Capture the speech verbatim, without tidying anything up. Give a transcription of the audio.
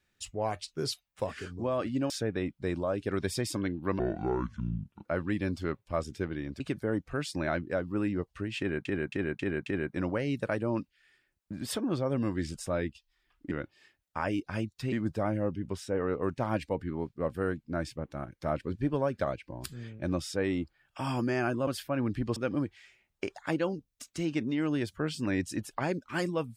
watch this fucking movie. Well, you know, say they, they like it or they say something remote. I read into it positivity and take it very personally. I I really appreciate it, did it, did it, did it, did it in a way that I don't. Some of those other movies, it's like, you know, I, I take it with Die Hard, people say, or, or Dodgeball, people are very nice about die, Dodgeball. People like Dodgeball. Mm. And they'll say, oh man, I love it's funny when people say that movie. I don't take it nearly as personally. It's, it's, I, I love